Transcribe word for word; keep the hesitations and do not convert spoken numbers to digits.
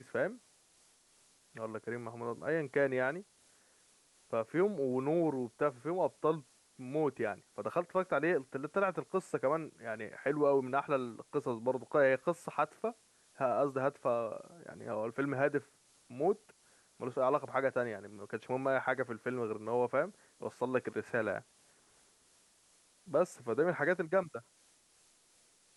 فاهم، ولا كريم محمود ايا كان يعني. ففيهم ونور وبتاع، فيهم ابطال موت يعني. فدخلت اتفرجت عليه، طلعت القصه كمان يعني حلوه قوي، من احلى القصص برضو. هي قصه هادفه، قصدي هادفه يعني، هو الفيلم هادف موت، ملوش اي علاقه بحاجه تانية يعني. ما كانش مهم اي حاجه في الفيلم غير ان هو فاهم يوصل لك الرساله يعني. بس فده من الحاجات الجامده.